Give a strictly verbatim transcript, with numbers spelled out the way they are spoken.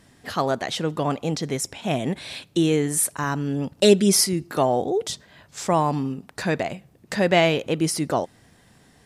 colour that should have gone into this pen is um, Ebisu Gold from Kobe. Kobe Ebisu Gold.